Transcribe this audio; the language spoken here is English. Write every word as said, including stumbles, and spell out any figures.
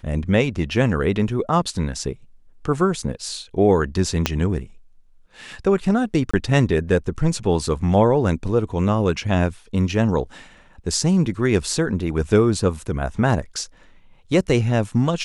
and may degenerate into obstinacy, perverseness, or disingenuity. Though it cannot be pretended that the principles of moral and political knowledge have, in general, the same degree of certainty with those of the mathematics, yet they have much